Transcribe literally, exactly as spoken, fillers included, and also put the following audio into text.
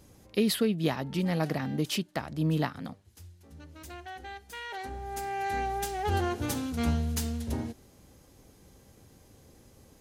e i suoi viaggi nella grande città di Milano.